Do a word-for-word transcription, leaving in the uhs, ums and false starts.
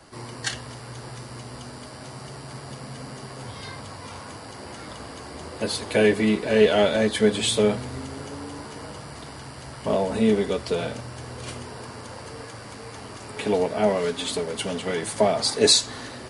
That's the K V A R H register. Well, here we got the kilowatt hour register, which runs very fast. It's